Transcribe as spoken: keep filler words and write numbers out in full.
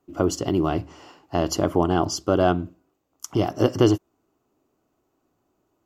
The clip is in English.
post it anyway uh, to everyone else. But um, yeah, there's a